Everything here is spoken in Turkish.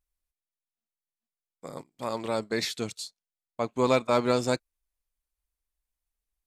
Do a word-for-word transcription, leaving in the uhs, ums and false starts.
Tamam, tamamdır abi, beş dört. Bak buralar daha biraz daha